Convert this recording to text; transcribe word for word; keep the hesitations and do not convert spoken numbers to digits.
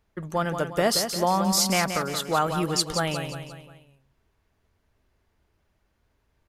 one of the best long snappers while he was playing.